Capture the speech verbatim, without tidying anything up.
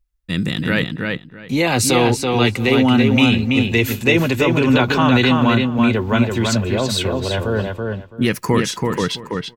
And then, right, and, right, right. Yeah, so, yeah, so like they like wanted they me. me. If they, if they went to film boom dot com, they didn't want me to run it through somebody else or whatever. And, yeah, of course, yeah, of course, of course.